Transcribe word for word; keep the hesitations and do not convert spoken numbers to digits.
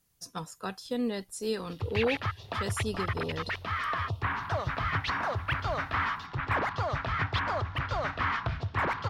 das Maskottchen der C und O Jessie gewählt.